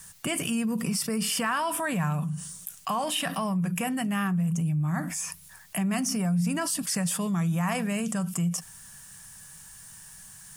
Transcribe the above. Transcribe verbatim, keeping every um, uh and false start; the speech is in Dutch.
Dit e-book is speciaal voor jou. Als je al een bekende naam bent in je markt en mensen jou zien als succesvol, maar jij weet dat dit